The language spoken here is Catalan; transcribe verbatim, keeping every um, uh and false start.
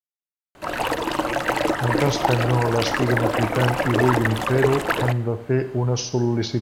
En cas que no l'estiguin aplicant i vulguin fer-ho, han de fer una sol·licitud.